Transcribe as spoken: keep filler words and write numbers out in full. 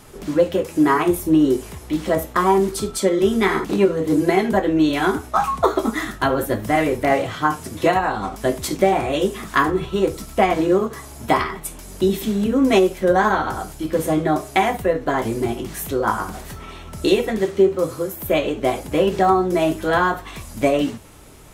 recognize me because I am Cicciolina. You remember me, huh? Oh, I was a very, very hot girl. But today, I'm here to tell you that if you make love, because I know everybody makes love, even the people who say that they don't make love, they